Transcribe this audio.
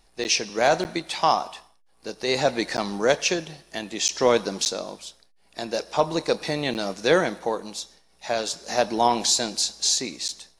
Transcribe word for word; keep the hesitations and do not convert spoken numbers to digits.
They should rather be taught that they have become wretched and destroyed themselves, and that public opinion of their importance has had long since ceased.